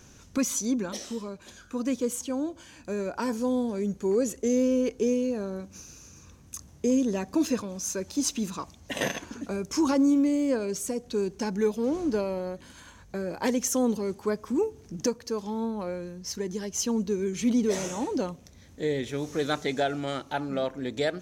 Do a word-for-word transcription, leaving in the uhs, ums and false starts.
possible hein, pour, pour des questions euh, avant une pause et, et, euh, et la conférence qui suivra. Euh, pour animer euh, cette table ronde, euh, euh, Alexandre Kouakou, doctorant euh, sous la direction de Julie Delalande. Et je vous présente également Anne-Laure Le Guern,